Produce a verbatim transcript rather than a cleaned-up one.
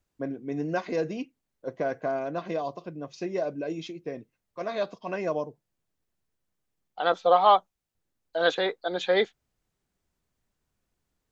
من من الناحيه دي، ك كناحيه اعتقد نفسيه قبل اي شيء تاني، كناحيه تقنيه برضه. انا بصراحه، انا شايف انا شايف